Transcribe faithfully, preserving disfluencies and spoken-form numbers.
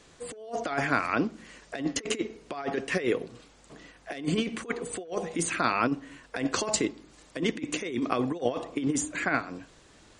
forth thy hand, and take it by the tail. And he put forth his hand, and caught it, and it became a rod in his hand.